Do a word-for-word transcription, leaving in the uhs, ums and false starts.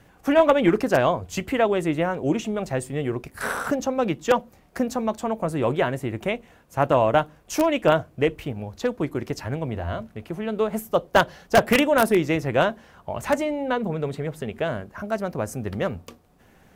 훈련 가면 이렇게 자요. 지피라고 해서 이제 한 오륙십 명 잘 수 있는 이렇게 큰 천막 있죠? 큰 천막 쳐놓고 나서 여기 안에서 이렇게 자더라. 추우니까 내피, 뭐 체육복 입고 이렇게 자는 겁니다. 이렇게 훈련도 했었다. 자, 그리고 나서 이제 제가 어, 사진만 보면 너무 재미없으니까 한 가지만 더 말씀드리면